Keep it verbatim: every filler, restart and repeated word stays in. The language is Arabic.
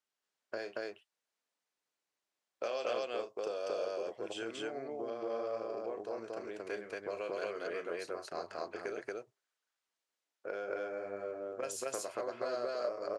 هايل، هايل. آه، أنا أنا ب باروح الgym وب وبرضه عندي تمرين تاني باتمرن أيام العيد لو سمعت عنها قبل كده. آآ بس، بس فباحاول بقى